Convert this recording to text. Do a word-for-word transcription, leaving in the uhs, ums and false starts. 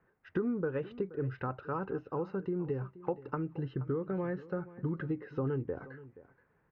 Stimmberechtigt im Stadtrat ist außerdem der hauptamtliche Bürgermeister Ludwig Sonnenberg.